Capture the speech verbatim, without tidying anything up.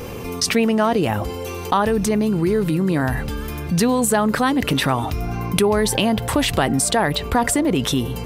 streaming audio, auto-dimming rear view mirror, dual zone climate control, doors and push-button start proximity key.